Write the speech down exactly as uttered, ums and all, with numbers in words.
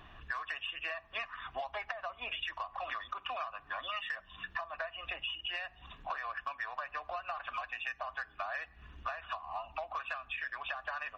比如这期间，因为我被带到异地去管控，有一个重要的原因是，他们担心这期间会有什么，比如外交官呐、啊、什么这些到这里来来访，包括像去刘霞家那种